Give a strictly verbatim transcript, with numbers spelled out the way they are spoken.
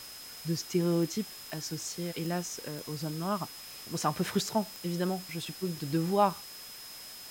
de stéréotypes associés, hélas, euh, aux hommes noirs. Bon, c'est un peu frustrant, évidemment, je suppose, de devoir